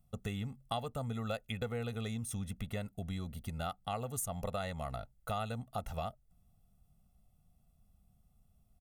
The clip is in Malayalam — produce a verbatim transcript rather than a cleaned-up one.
ത്തെയും അവ തമ്മിലുള്ള ഇടവേളകളെയും സൂചിപ്പിക്കാൻ ഉപയോഗിക്കുന്ന അളവ് സമ്പ്രദായമാണ് കാലം അഥവാ